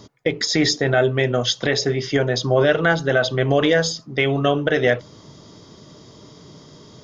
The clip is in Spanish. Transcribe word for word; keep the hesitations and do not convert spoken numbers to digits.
Existen al menos tres ediciones modernas de las memorias de un hombre de acción.